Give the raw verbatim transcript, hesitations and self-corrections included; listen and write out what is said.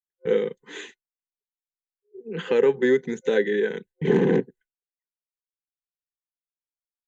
آه. خراب بيوت مستعجل يعني.